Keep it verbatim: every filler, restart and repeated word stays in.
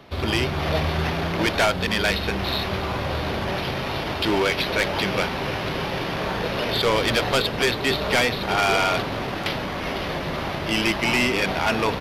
Beli without any license to extract timber. So in the first place, these guys are illegally and unlawfully